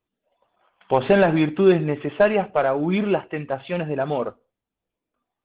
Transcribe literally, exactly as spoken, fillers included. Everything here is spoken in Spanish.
Poseen las virtudes necesarias para huir las tentaciones del amor.